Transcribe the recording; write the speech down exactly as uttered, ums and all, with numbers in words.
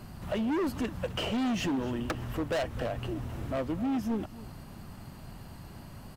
I used it occasionally for backpacking. Now the reason